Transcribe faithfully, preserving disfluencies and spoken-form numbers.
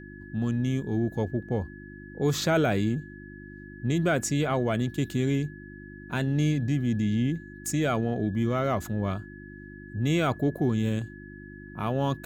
mo ní orúkọ púpọ̀. Ó ṣàlàyé, nígbà tí a wà ní kékeré, a ní D V D yìí tí àwọn òbí wa rà fún wa. Ní àkókò yẹn, àwọn